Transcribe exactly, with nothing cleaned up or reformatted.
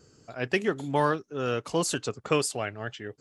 I think you're more uh, closer to the coastline, aren't you?